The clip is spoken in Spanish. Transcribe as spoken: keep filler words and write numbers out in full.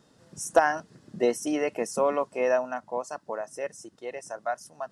Stan decide que solo queda una cosa por hacer si quiere salvar su matrimonio.